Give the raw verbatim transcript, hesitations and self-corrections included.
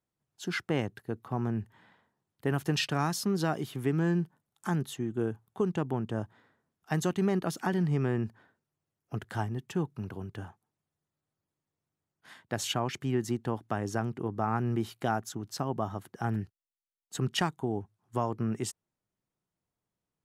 Zu spät gekommen, denn auf den Straßen sah ich wimmeln Anzüge, kunterbunter, ein Sortiment aus allen Himmeln und keine Türken drunter. Das Schauspiel sieht doch bei Sankt Urban mich gar zu zauberhaft an. Zum Czako worden ist